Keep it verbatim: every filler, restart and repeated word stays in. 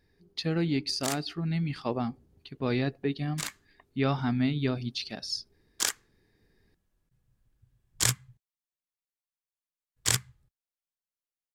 چرا یک ساعت رو نمیخوابم که باید بگم یا همه یا هیچ کس.